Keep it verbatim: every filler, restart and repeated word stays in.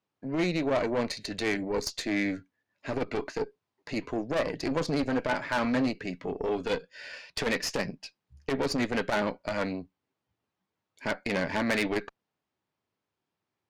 really what I wanted to do was to have a book that people read. It wasn't even about how many people, or that, to an extent, it wasn't even about um, how, you know, how many were